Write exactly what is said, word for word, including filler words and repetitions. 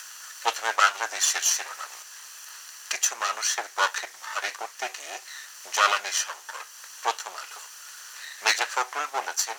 প্রথমে বাংলাদেশের শিরোনাম। কিছু মানুষের পকেট ভারী করতে গিয়ে জ্বালানি সংকট। প্রথম আলো। মেজর ফখরুল বলেছেন,